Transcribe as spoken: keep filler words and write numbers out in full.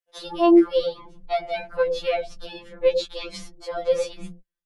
King and queen, and their courtiers gave rich gifts to Odysseus.